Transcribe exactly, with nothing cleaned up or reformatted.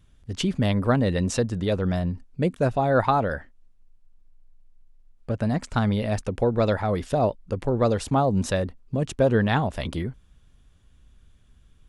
The chief man grunted and said to the other men, "Make the fire hotter." But the next time he asked the poor brother how he felt, the poor brother smiled and said, "Much better now, thank you."